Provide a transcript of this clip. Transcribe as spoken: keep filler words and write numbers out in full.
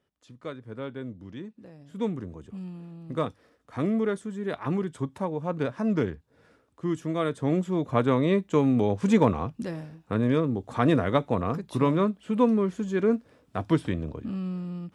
집까지 배달된 물이 네. 수돗물인 거죠. 음. 그러니까 강물의 수질이 아무리 좋다고 한들 그 중간에 정수 과정이 좀 뭐 후지거나 네. 아니면 뭐 관이 낡았거나 그쵸. 그러면 수돗물 수질은 나쁠 수 있는 거죠. 음.